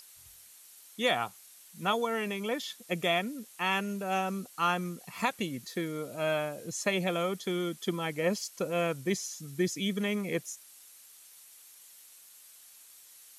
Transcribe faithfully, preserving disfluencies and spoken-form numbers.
Yeah, now we're in English again, and um, I'm happy to uh, say hello to to my guest uh, this this evening. It's